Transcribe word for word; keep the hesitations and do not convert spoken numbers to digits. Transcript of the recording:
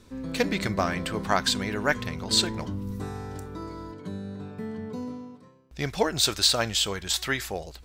can be combined to approximate a rectangle signal. The importance of the sinusoid is threefold.